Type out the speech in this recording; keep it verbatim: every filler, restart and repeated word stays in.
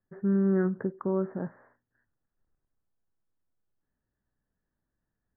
Mío, qué cosas.